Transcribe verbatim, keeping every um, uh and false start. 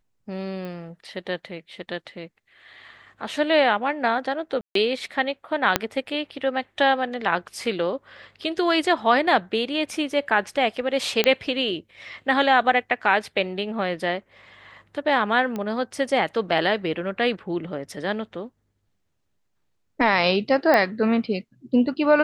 হুম, সেটা ঠিক, সেটা ঠিক। আসলে আমার না, জানো তো, বেশ খানিকক্ষণ আগে থেকেই কিরম একটা মানে লাগছিল। কিন্তু ওই যে হয় না, বেরিয়েছি যে কাজটা একেবারে সেরে ফিরি, না হলে আবার একটা কাজ পেন্ডিং হয়ে যায়। তবে আমার মনে হচ্ছে যে এত বেলায় বেরোনোটাই ভুল হয়েছে, জানো তো। হ্যাঁ, এইটা তো একদমই ঠিক। কিন্তু কি বলো